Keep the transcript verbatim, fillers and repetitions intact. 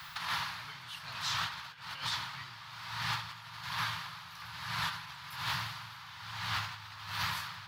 Look at this fence. That fence is big.